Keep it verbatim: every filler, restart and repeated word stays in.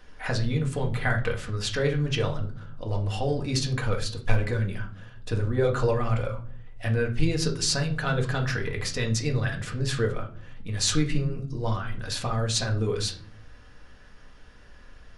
has a uniform character from the Strait of Magellan along the whole eastern coast of Patagonia to the Rio Colorado, and it appears that the same kind of country extends inland from this river in a sweeping line as far as San Luis.